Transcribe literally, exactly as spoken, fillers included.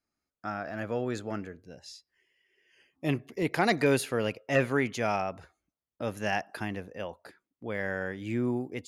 uh, and I've always wondered this. And it kind of goes for like every job of that kind of ilk, where you it's